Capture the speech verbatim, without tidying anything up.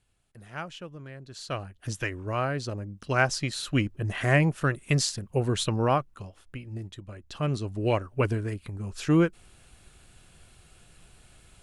And how shall the man decide, as they rise on a glassy sweep and hang for an instant over some rock gulf beaten into by tons of water, whether they can go through it